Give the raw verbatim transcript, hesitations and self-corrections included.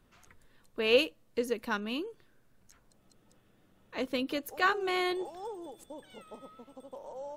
Wait, is it coming? I think it's coming.